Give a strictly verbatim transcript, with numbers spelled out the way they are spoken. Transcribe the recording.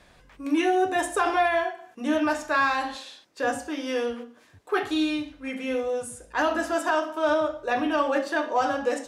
New this summer, new mustache, just for you. Quickie reviews. I hope this was helpful. Let me know which of all of this